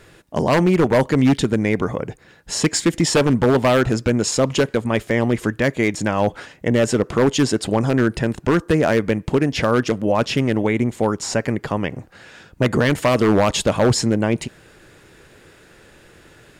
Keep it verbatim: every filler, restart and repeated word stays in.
Allow me to welcome you to the neighborhood. six fifty-seven Boulevard has been the subject of my family for decades now, and as it approaches its one hundred tenth birthday, I have been put in charge of watching and waiting for its second coming. My grandfather watched the house in the nineteen...